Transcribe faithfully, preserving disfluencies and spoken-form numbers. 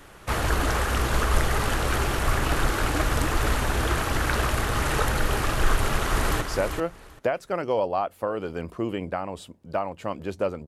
et cetera. That's going to go a lot further than proving Donald, Donald Trump just doesn't